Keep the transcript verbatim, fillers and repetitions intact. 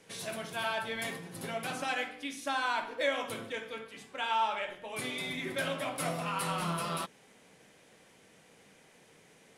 Se možná divit, kdo na zadek tisák, jo, to tě totiž právě políbil koprofák.